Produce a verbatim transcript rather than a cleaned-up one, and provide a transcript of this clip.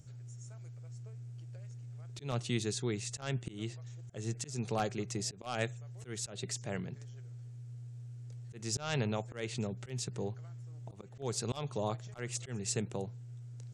Do not use a Swiss timepiece, as it isn't likely to survive through such experiment. The design and operational principle of a quartz alarm clock are extremely simple.